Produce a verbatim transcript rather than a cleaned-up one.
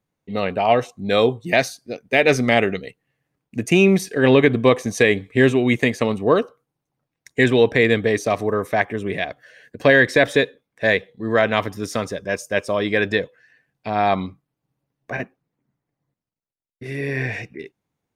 million dollars? No. Yes. That doesn't matter to me. The teams are going to look at the books and say, here's what we think someone's worth. Here's what we'll pay them based off of whatever factors we have. The player accepts it. Hey, we're riding off into the sunset. That's that's all you got to do. Um, but yeah, it,